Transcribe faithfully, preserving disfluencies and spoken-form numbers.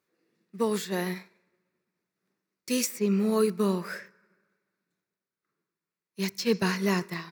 Bože, Ty si môj Boh. Ja Teba hľadám.